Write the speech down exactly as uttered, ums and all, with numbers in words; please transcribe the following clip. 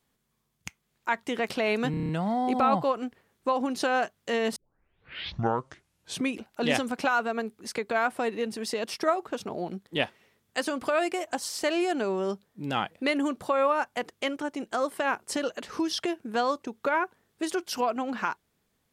agtig reklame no. i baggrunden, hvor hun så øh, snak, smil, og ligesom yeah. forklarer, hvad man skal gøre for at identificere et stroke hos nogen. Ja. Yeah. Altså, hun prøver ikke at sælge noget. Nej. Men hun prøver at ændre din adfærd til at huske, hvad du gør, hvis du tror, nogen har